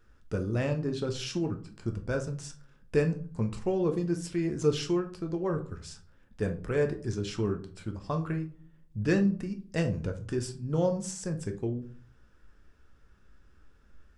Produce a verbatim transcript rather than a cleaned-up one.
The land is assured to the peasants. Then control of industry is assured to the workers. Then bread is assured to the hungry. Then the end of this nonsensical